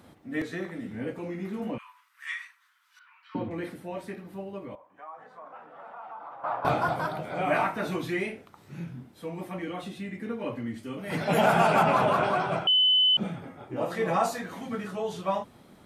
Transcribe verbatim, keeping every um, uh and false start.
Nee, zeker niet. Nee, dat kom je niet zomaar. Nee. Wat ligt de voorzitter bijvoorbeeld ook wel? Ja, dat is waar. Bij Acta Zozeer, sommige van die rosjes hier die kunnen ook wel op de liefst, hoor. Nee. Wat ging hartstikke goed met die Grolse wand.